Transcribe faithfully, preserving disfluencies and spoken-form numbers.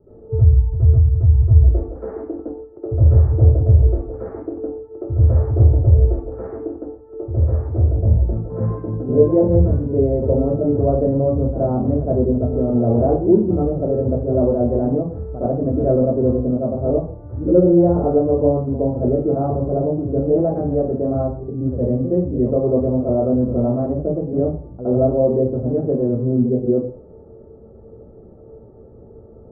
Y el viernes, eh, como es habitual, tenemos nuestra mesa de orientación laboral, última mesa de orientación laboral del año. Parece mentira lo rápido que se nos ha pasado. Y el otro día, hablando con, con Javier, llegábamos a la conclusión de la cantidad de temas diferentes y de todo lo que hemos hablado en el programa en esta sección a lo largo de estos años, desde dos mil dieciocho.